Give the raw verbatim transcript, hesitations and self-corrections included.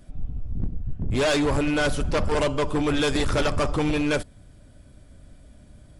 يا أيها الناس اتقوا ربكم الذي خلقكم من نفس